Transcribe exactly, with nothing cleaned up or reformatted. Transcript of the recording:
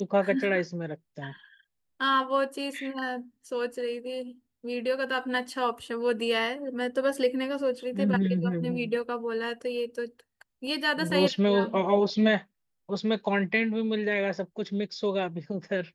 सूखा कचड़ा इसमें रखते हैं। हाँ वो चीज मैं सोच रही थी। वीडियो का तो अपना अच्छा ऑप्शन वो दिया है, मैं तो बस लिखने का सोच रही थी, हम्म बाकी हम्म जो हम्म अपने हम्म। वीडियो का बोला है तो ये तो ये ज्यादा वो सही उसमें रहेगा। उ- और उसमें उसमें कंटेंट भी मिल जाएगा, सब कुछ मिक्स होगा अभी उधर।